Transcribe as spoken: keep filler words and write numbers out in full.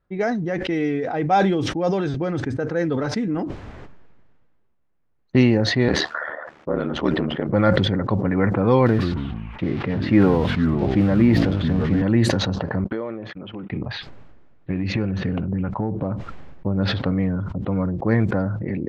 liga, ya que hay varios jugadores buenos que está trayendo Brasil, ¿no? Sí, así es. Bueno, los últimos campeonatos de la Copa Libertadores, que, que han sido o finalistas o semifinalistas hasta campeones en las últimas ediciones de la, de la Copa. Bueno, eso también a, a tomar en cuenta. El,